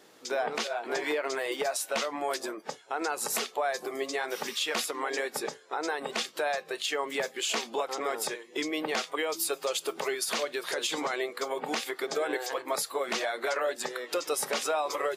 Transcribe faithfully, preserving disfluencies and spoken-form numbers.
Да, наверное, я старомоден. Она засыпает у меня на плече в самолете. Она не читает, о чем я пишу в блокноте. И меня прет все то, что происходит. Хочу маленького гуфика, домик в Подмосковье, огородик. Кто-то сказал вроде